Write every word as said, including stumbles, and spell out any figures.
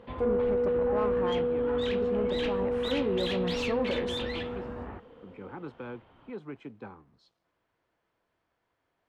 Then he picked up a rawhide and began to fly it freely over my shoulders. From Johannesburg, here's Richard Downs.